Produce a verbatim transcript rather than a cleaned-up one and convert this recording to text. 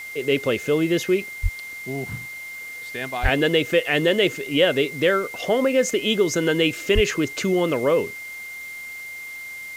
They play Philly this week. Ooh. Stand by. And then they fit. And then they yeah they they're home against the Eagles, and then they finish with two on the road.